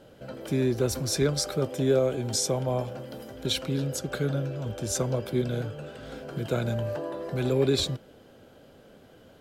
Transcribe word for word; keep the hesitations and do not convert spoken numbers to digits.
Die, das Museumsquartier im Sommer bespielen zu können und die Sommerbühne mit einem melodischen